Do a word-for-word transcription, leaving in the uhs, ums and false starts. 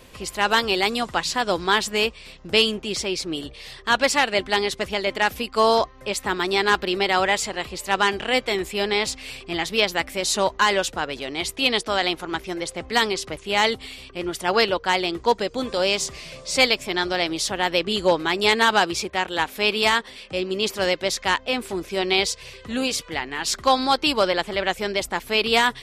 registraban el año pasado, más de veintiséis mil. A pesar del plan especial de tráfico, esta mañana a primera hora se registraban retenciones en las vías de acceso a los pabellones. Tienes toda la información de este plan especial en nuestra web local en cope punto es, seleccionando la emisora de Vigo. Mañana va a visitar la feria el ministro de Pesca en funciones, Luis Planas. Con motivo de la celebración de esta feria,